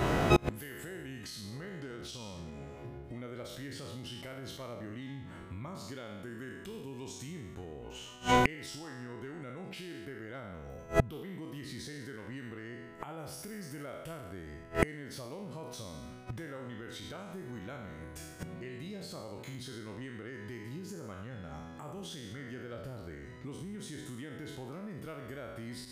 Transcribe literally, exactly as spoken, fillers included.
de Félix Mendelssohn, una de las piezas musicales para violín más grande de todos los tiempos. El sueño de una noche de verano, domingo dieciséis de noviembre a las tres de la tarde en el Salón Hudson de la Universidad de Willamette. El día sábado quince de noviembre de diez de la mañana a doce y media de la tarde. Los niños y estudiantes podrán entrar gratis